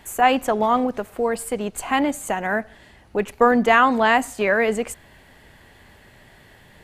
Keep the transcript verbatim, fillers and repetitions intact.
Sites along with the Forest City Tennis Center, which burned down last year, is expected